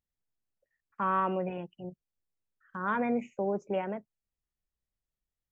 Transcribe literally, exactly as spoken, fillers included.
हाँ मुझे यकीन। हाँ मैंने सोच लिया। मैं